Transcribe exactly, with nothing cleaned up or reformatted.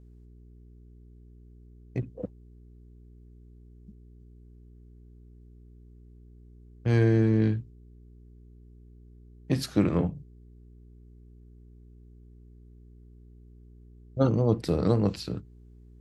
えー、え、作るの？な、何月何月？